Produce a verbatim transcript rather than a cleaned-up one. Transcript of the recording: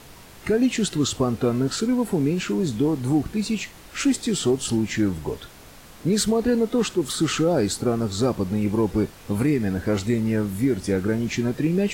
Количество спонтанных срывов уменьшилось до две тысячи шестисот случаев в год. Несмотря на то, что в США и странах Западной Европы время нахождения в вирте ограничено тремя